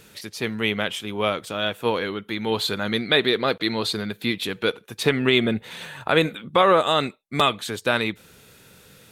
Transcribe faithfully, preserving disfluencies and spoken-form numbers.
The Tim Ream actually works. I, I thought it would be Mawson. I mean, maybe it might be Mawson in the future, but the Tim Ream and I mean, Borough aren't mugs, as Danny